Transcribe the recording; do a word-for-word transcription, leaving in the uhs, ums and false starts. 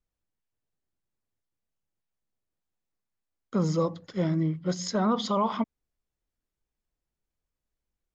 بالظبط يعني. بس انا بصراحة